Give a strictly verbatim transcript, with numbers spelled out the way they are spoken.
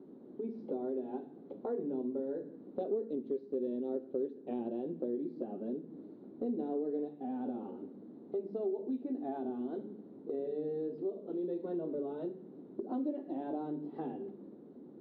We start at our number that we're interested in, our first add-in, thirty-seven, and now we're going to add on. And so what we can add on is, well, let me make my number line. I'm going to add on ten.